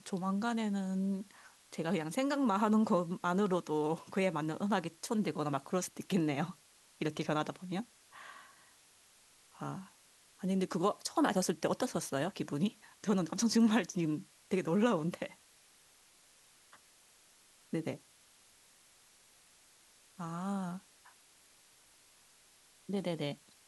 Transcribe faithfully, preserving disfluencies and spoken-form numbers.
조만간에는 제가 그냥 생각만 하는 것만으로도 그에 맞는 음악이 촌되거나 막 그럴 수도 있겠네요. 이렇게 변하다 보면. 아, 아니, 근데 그거 처음에 아셨을 때 어떠셨어요? 기분이? 저는 엄청 정말 지금 되게 놀라운데. 네네. 아, 네네네.